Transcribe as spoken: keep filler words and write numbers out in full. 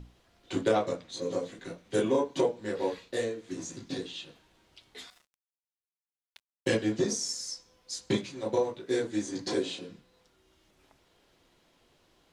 to Durban, South Africa, the Lord taught me about air visitation. And in this, speaking about air visitation,